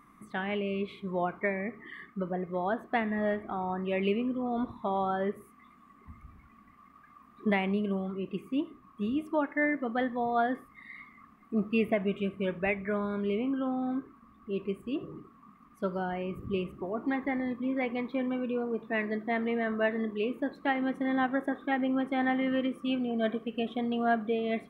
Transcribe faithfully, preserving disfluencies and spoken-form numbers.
stylish water bubble walls panels on your living room, halls, dining room, et cetera. These water bubble walls increase the beauty of your bedroom, living room, et cetera. So guys, please support my channel, please like and share my video with friends and family members, and please subscribe my channel. After subscribing my channel, you will receive new notification, new updates